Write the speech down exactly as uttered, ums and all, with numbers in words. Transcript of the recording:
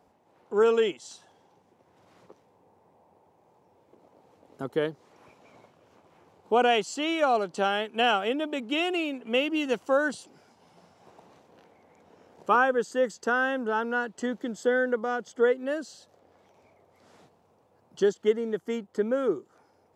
release. Okay? What I see all the time, now in the beginning, maybe the first five or six times, I'm not too concerned about straightness. Just getting the feet to move.